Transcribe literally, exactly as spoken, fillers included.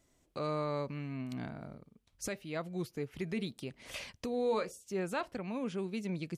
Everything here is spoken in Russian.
Софии, Августы, Фредерики, то завтра мы уже увидим Екатерину